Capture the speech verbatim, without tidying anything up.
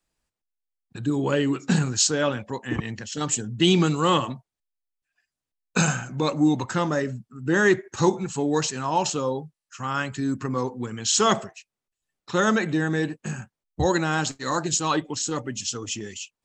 to do away with the sale and, and, and consumption of demon rum, but will become a very potent force in also trying to promote women's suffrage. Clara McDermott organized the Arkansas Equal Suffrage Association.